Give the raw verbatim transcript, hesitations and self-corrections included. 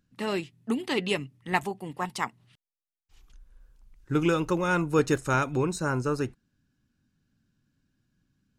thời, đúng thời điểm là vô cùng quan trọng. Lực lượng công an vừa triệt phá bốn sàn giao dịch